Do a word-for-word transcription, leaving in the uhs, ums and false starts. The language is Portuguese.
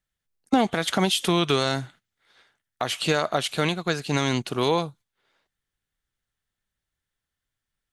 Não, praticamente tudo, é. Acho que a, acho que a única coisa que não entrou.